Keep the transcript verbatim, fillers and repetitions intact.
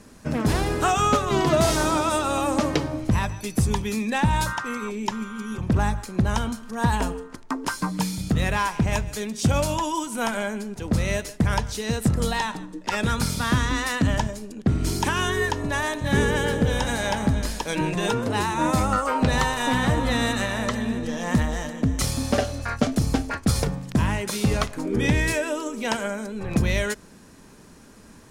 Oh, happy to be nappy. I'm black and I'm proud that I have been chosen to wear the conscious cloud. And I'm fine, fine, fine, fine under cloud nine. I be a chameleon and wear it.